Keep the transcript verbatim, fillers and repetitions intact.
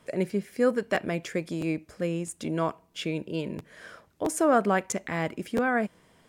And if you feel that that may trigger you, please do not tune in. Also, I'd like to add, if you are a